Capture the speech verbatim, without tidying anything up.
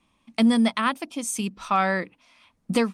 And then the advocacy part, there